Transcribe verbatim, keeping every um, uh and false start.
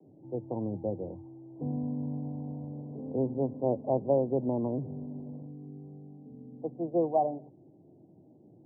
just only bigger. It was just a, a very good memory. This is your wedding.